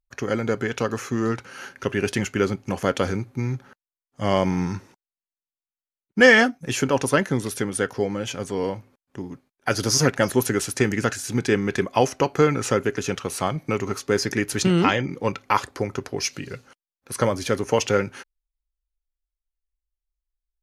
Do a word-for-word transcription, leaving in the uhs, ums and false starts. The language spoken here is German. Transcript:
aktuell in der Beta gefühlt. Ich glaube, die richtigen Spieler sind noch weiter hinten. Ähm, nee, ich finde auch das Ranking-System sehr komisch. Also, du, also das ist halt ein ganz lustiges System. Wie gesagt, das mit dem, mit dem Aufdoppeln ist halt wirklich interessant. Ne? Du kriegst basically zwischen mhm. ein und acht Punkte pro Spiel. Das kann man sich also vorstellen.